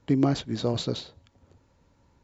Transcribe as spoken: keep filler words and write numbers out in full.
optimize resources.